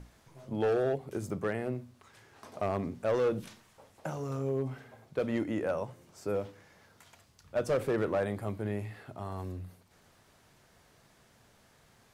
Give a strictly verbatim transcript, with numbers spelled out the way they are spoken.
Lowell is the brand. Um, L O W E L. So that's our favorite lighting company. Um,